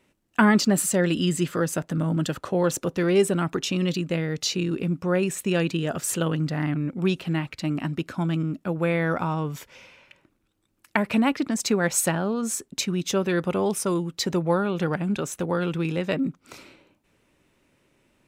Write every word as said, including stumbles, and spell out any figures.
aren't necessarily easy for us at the moment, of course, but there is an opportunity there to embrace the idea of slowing down, reconnecting and becoming aware of our connectedness to ourselves, to each other, but also to the world around us, the world we live in.